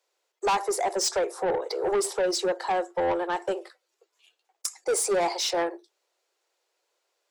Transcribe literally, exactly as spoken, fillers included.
life is ever straightforward. It always throws you a curveball, and I think this year has shown